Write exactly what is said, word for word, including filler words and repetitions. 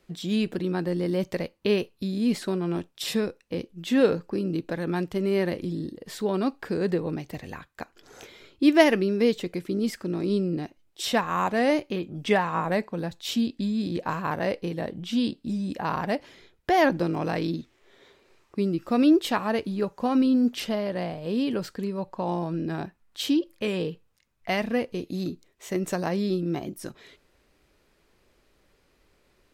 G prima delle lettere E, I suonano C e G, quindi per mantenere il suono C devo mettere l'H. I verbi invece che finiscono in ciare e giare, con la C I are e la G I are, perdono la I. Quindi cominciare, io comincerei, lo scrivo con C E, R e I, senza la I in mezzo.